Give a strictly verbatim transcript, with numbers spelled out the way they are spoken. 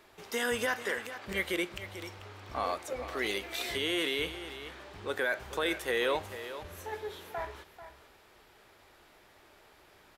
What the hell you got there? Come here, kitty. Oh, it's a pretty kitty. Look at that play tail.